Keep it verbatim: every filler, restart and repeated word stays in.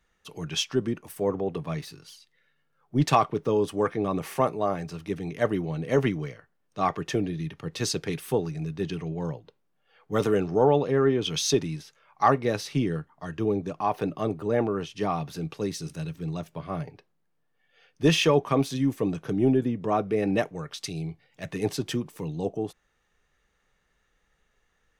or distribute affordable devices. We talk with those working on the front lines of giving everyone, everywhere, the opportunity to participate fully in the digital world. Whether in rural areas or cities, our guests here are doing the often unglamorous jobs in places that have been left behind. This show comes to you from the Community Broadband Networks team at the Institute for Local